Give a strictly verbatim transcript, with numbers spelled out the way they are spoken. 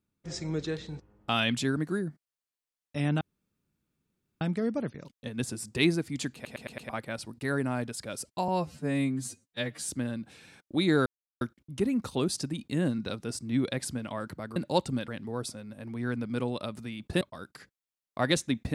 Practicing Magician. I'm Jeremy Greer. And I'm Gary Butterfield. And this is Days of Future Ca- Ca- Ca- Podcast, where Gary and I discuss all things X-Men. We are getting close to the end of this new X-Men arc by Ultimate Grant Morrison, and we are in the middle of the Pym arc. Or I guess the